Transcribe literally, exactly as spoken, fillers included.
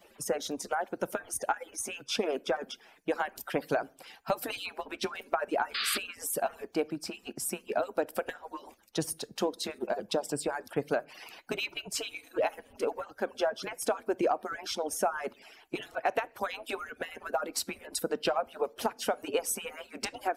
conversation tonight with the first I E C Chair, Judge Johan Kriegler. Hopefully you will be joined by the I E C's uh, Deputy C E O, but for now we'll just talk to uh, Justice Johan Kriegler. Good evening to you and uh, welcome, Judge. Let's start with the operational side. You know, at that point you were a man without experience for the job. You were plucked from the S C A. You didn't have